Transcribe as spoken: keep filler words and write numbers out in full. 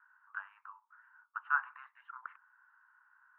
बताइए तो अच्छा रितेश देशमुख।